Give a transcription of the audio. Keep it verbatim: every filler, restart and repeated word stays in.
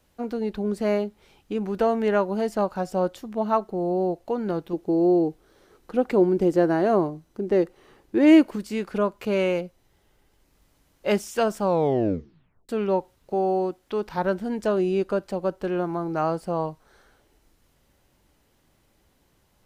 쌍둥이 동생 이 무덤이라고 해서 가서 추모하고 꽃 넣어두고 그렇게 오면 되잖아요. 근데 왜 굳이 그렇게 애써서 술 넣고 또 다른 흔적 이것 저것들을 막 넣어서